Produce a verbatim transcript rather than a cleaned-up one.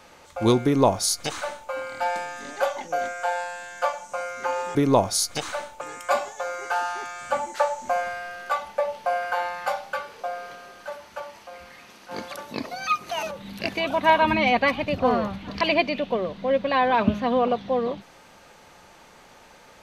will be lost. Be lost. খেতি পথাৰত মানে এটা খেতি কৰোঁ, খালি খেতিটো কৰোঁ, কৰি পেলাই আৰু আহু চাহু অলপ কৰোঁ।